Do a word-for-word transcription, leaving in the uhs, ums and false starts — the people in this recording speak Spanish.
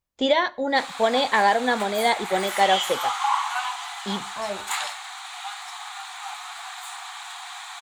Tira una, pone, agarra una moneda y pone cara o Z. Y Ay.